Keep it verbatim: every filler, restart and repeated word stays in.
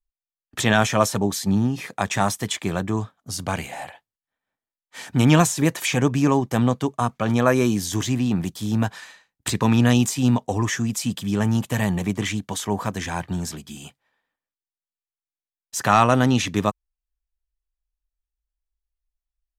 Přinášela sebou sníh a částečky ledu z bariér. Měnila svět v šedobílou temnotu a plnila jej zuřivým vytím, připomínajícím ohlušující kvílení, které nevydrží poslouchat žádný z lidí. Skála, na níž biva